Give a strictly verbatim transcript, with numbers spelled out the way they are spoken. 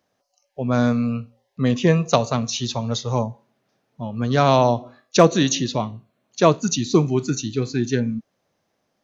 我们每天早上起床的时候，我们要叫自己起床，叫自己顺服自己，就是一件